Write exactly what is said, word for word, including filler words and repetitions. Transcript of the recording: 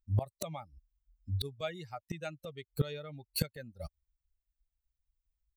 ବର୍ତ୍ତମାନ ଦୁବାଇ ହାତୀଦାନ୍ତ ବିକ୍ରୟର ମୁଖ୍ୟ କେନ୍ଦ୍ର।